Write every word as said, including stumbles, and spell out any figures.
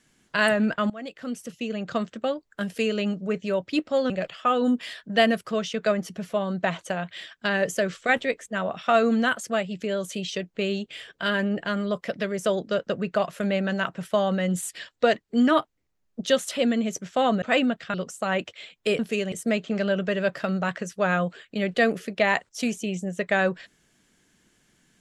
Um, and when it comes to feeling comfortable and feeling with your people and at home, then of course you're going to perform better. Uh, so Frederick's now at home. That's where he feels he should be. And, and look at the result that, that we got from him and that performance, but not just him and his performance. Kramer kind of looks like it feeling it's making a little bit of a comeback as well. You know, don't forget two seasons ago,